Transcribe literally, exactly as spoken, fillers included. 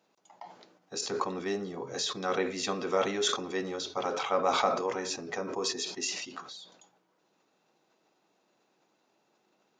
Este convenio es una revisión de varios convenios para trabajadores en campos específicos.